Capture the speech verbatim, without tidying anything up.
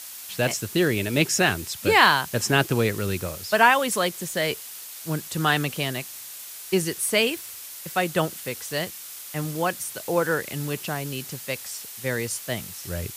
That's the theory, and it makes sense, but yeah. that's not the way it really goes. But I always like to say when, to my mechanic, is it safe if I don't fix it? And what's the order in which I need to fix various things? Right.